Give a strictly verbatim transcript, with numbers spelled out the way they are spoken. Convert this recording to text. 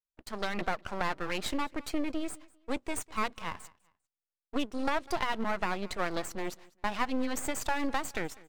to learn about collaboration opportunities with this podcast. We'd love to add more value to our listeners by having you assist our investors